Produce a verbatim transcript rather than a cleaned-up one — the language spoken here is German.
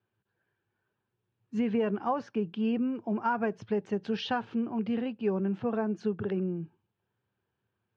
Sie werden ausgegeben, um Arbeitsplätze zu schaffen und die Regionen voranzubringen.